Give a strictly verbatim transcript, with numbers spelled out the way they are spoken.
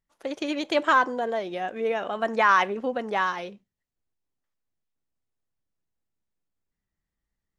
ไปที่พิพิธภัณฑ์อะไรอย่างเงี้ยมีแบบว่าบรรยายมีผู้บรรยาย